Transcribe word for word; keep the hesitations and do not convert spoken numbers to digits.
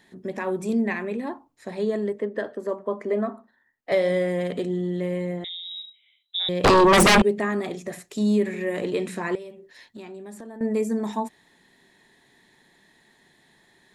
متعودين نعملها، فهي اللي تبدأ تظبط لنا آه، ال- المزاج بتاعنا، التفكير، الانفعالات. يعني مثلا لازم نحافظ